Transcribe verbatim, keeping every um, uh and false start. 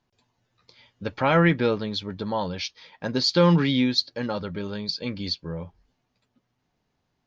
The Priory buildings were demolished and the stone reused in other buildings in Guisborough.